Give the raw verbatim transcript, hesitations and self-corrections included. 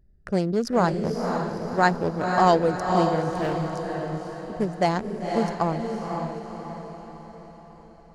Cleaned his rifle. Rifles were always cleaner and cleaner, because that was art.